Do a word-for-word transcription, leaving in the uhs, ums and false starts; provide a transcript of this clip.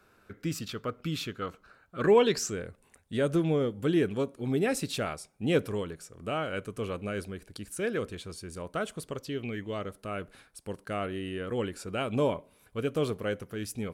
тысяча подписчиков роликсы, я думаю, блин, вот у меня сейчас нет роликсов, да, это тоже одна из моих таких целей, вот я сейчас взял тачку спортивную, Jaguar F-Type, спорткар и роликсы, да, но вот я тоже про это поясню.